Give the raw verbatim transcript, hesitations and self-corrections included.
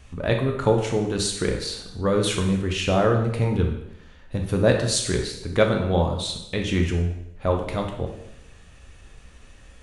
Agricultural distress rose from every shire in the kingdom, and for that distress the government was, as usual, held accountable.